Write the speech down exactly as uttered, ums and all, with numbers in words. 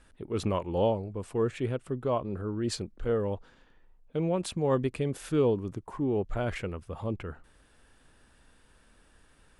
It was not long before she had forgotten her recent peril, and once more became filled with the cruel passion of the hunter.